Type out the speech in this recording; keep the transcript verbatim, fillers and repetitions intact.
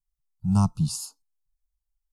napis.